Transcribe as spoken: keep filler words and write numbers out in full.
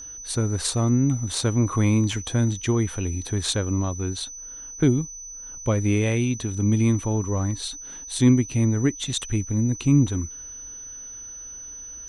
So the son of seven queens returns joyfully to his seven mothers, who, by the aid of the millionfold rice, soon became the richest people in the kingdom.